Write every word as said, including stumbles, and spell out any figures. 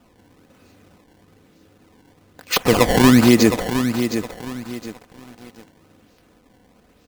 Что-то хрень едет, хрень едет, хрень едет.